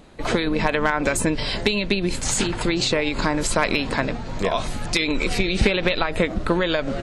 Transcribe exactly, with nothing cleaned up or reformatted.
crew we had around us, and being a B B C Three show, you kind of slightly kind of yeah. off doing, if you, you feel a bit like a guerrilla